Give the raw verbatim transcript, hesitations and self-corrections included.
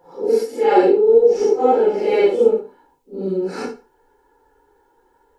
오스트리아 이 국가들은 되게 좀 음,